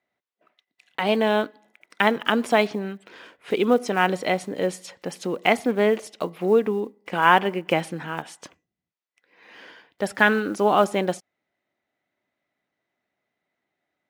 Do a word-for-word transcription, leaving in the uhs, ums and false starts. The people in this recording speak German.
Eine ein Anzeichen für emotionales Essen ist, dass du essen willst, obwohl du gerade gegessen hast. Das kann so aussehen, dass